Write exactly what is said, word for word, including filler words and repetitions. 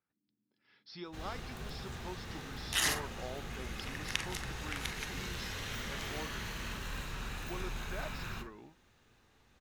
See, Elijah was supposed to restore all things. He was supposed to bring peace and order. Well, if that's true,